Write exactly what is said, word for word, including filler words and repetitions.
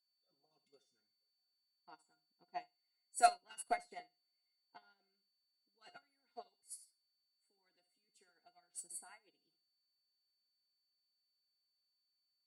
love listening. Awesome. Okay. So last question. Um, what are your hopes for the future of our society?